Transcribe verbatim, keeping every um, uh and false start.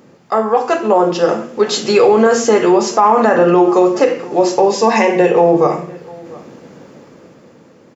A rocket launcher, which the owner said was found at a local tip, was also handed over.